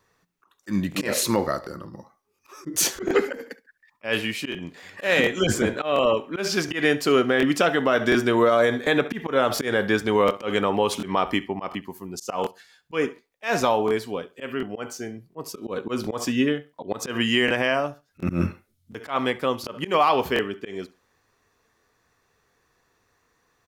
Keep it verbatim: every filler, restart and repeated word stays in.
And you can't yeah. smoke out there no more. As you shouldn't. Hey, listen, uh, let's just get into it, man. We talking about Disney World, and, and the people that I'm seeing at Disney World, you know, mostly my people, my people from the South. But as always, what every once in once what was once a year or once every year and a half, mm-hmm. the comment comes up. You know, our favorite thing is